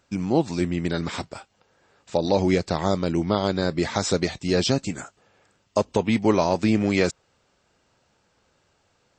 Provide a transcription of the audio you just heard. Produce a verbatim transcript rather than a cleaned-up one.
المظلم من المحبة، فالله يتعامل معنا بحسب احتياجاتنا. الطبيب العظيم يس